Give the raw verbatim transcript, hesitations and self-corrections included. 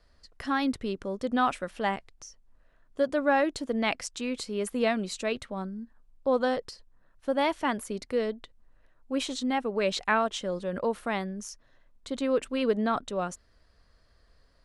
Kind people did not reflect that the road to the next duty is the only straight one, or that, for their fancied good, we should never wish our children or friends to do what we would not do ourselves.